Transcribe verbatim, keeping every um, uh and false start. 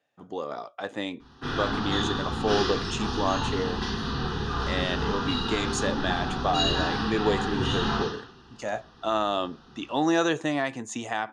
a blowout. I think Buccaneers are going to fold like a cheap lawn chair, and it'll be game, set, match by like midway through the third quarter. Okay. Um, the only other thing I can see happening